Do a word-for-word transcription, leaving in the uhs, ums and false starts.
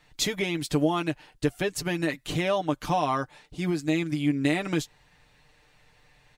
Two games to one. Defenseman Cale Makar, he was named the unanimous